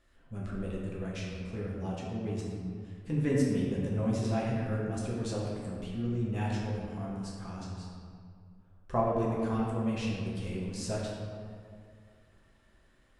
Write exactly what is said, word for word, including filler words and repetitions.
When permitted the direction of clear and logical reasoning, convinced me that the noises I had heard must have resulted from purely natural and harmless causes. Probably the conformation of the cave was such